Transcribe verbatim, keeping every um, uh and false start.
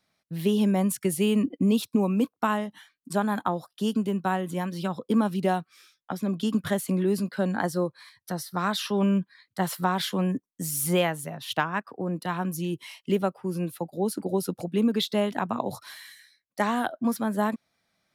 Vehemenz gesehen, nicht nur mit Ball, sondern auch gegen den Ball. Sie haben sich auch immer wieder aus einem Gegenpressing lösen können. Also das war schon, das war schon sehr, sehr stark. Und da haben sie Leverkusen vor große, große Probleme gestellt. Aber auch da muss man sagen,